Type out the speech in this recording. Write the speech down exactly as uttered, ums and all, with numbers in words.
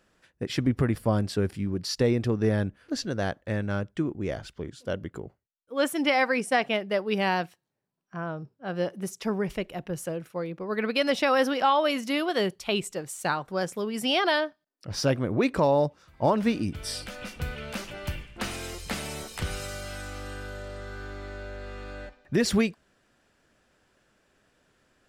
It should be pretty fun. So if you would stay until the end, listen to that and uh, do what we ask, please. That'd be cool. Listen to every second that we have um, of the, this terrific episode for you. But we're going to begin the show as we always do with a taste of Southwest Louisiana. A segment we call On V Eats. This week,